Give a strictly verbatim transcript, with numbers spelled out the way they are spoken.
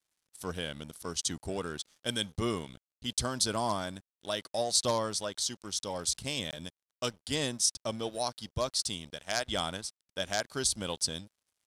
for him in the first two quarters. And then, boom, he turns it on like all-stars, like superstars can, against a Milwaukee Bucks team that had Giannis, that had Chris Middleton,